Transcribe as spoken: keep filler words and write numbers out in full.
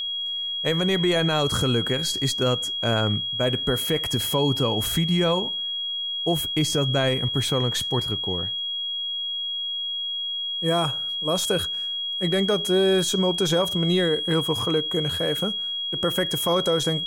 En wanneer ben jij nou het gelukkigst? Is dat um, bij de perfecte foto of video? Of is dat bij een persoonlijk sportrecord? Ja, lastig. Ik denk dat uh, ze me op dezelfde manier heel veel geluk kunnen geven. De perfecte foto's denk